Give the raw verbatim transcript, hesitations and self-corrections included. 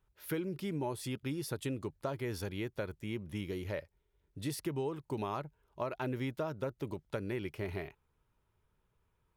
Film کی موسیقی سچن گپتا کے ذریعے ترتیب دی گئی ہے، جس کے بول کمار اور انویتا دت گپتن نے لکھے ہیں۔